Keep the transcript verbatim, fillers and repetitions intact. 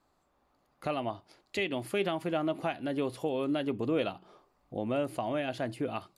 看了吗？这种非常非常的快，那就错，那就不对了。我们防卫啊，善区啊。